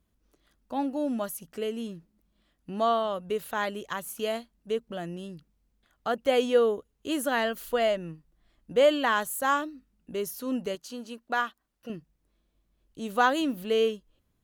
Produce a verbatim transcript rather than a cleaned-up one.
Kongu mosikleli mo befali asie beklani. Oteyo Israel fuem belasa besun de tchindikpa kum. Ivoire invlé